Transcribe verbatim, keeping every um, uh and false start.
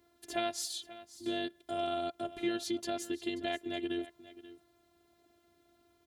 test that uh, a P R C test that came back negative.